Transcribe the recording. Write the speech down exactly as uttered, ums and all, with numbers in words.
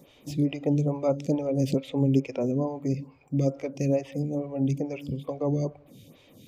इस वीडियो के अंदर हम बात करने वाले हैं सरसों मंडी के ताज़ा भावों की। बात करते हैं रायसेन और मंडी के अंदर सरसों का भाव।